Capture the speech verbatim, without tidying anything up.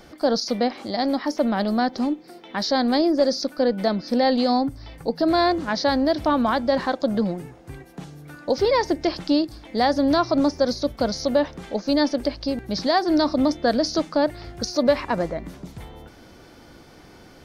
السكر الصبح لأنه حسب معلوماتهم عشان ما ينزل السكر الدم خلال يوم، وكمان عشان نرفع معدل حرق الدهون. وفي ناس بتحكي لازم ناخد مصدر السكر الصبح، وفي ناس بتحكي مش لازم ناخد مصدر للسكر الصبح أبداً.